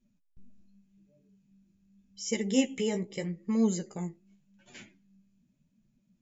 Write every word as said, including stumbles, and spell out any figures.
сергей пенкин музыка